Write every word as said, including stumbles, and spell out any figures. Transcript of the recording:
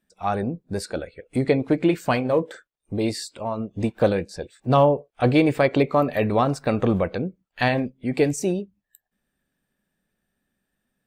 are in this color here. You can quickly find out based on the color itself. Now again, if I click on advanced control button, and you can see